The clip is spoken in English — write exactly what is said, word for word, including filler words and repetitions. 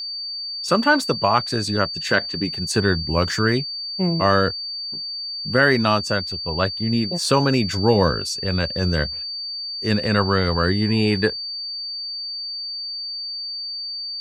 sometimes the boxes you have to check to be considered luxury mm. are very nonsensical. Like you need yeah. so many drawers in a, in there, in, in a room, or you need